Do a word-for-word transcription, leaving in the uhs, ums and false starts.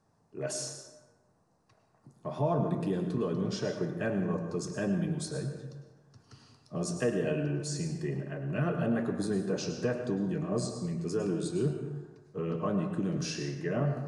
lesz. A harmadik ilyen tulajdonság, hogy n alatt az n mínusz egy, az egyenlő szintén n-nel. Ennek a bizonyítása dettó ugyanaz, mint az előző, annyi különbséggel,